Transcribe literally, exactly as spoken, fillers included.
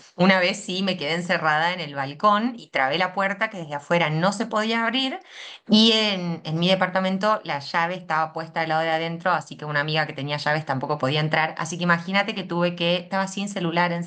Una vez sí me quedé encerrada en el balcón y trabé la puerta que desde afuera no se podía abrir y en, en mi departamento la llave estaba puesta al lado de adentro, así que una amiga que tenía llaves tampoco podía entrar, así que imagínate que tuve que, estaba sin celular